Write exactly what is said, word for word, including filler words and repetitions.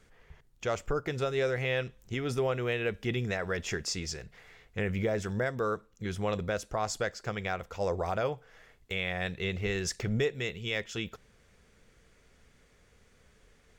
Josh Perkins, on the other hand, he was the one who ended up getting that redshirt season. And if you guys remember, he was one of the best prospects coming out of Colorado. And in his commitment, he actually